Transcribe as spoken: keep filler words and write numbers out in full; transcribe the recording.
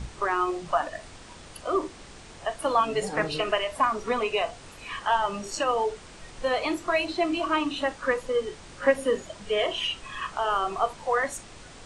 brown butter. Ooh, that's a long description, but it sounds really good. Um, so the inspiration behind Chef Chris's, Chris's dish, um, of course,